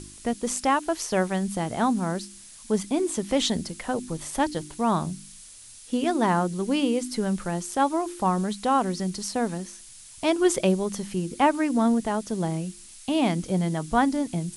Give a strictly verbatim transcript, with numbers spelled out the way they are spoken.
that the staff of servants at Elmhurst was insufficient to cope with such a throng, he allowed Louise to impress several farmers' daughters into service, and was able to feed everyone without delay and in an abundant and